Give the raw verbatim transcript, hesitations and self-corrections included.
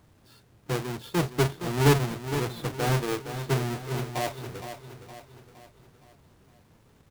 For the insistence on living with survival seems impossible.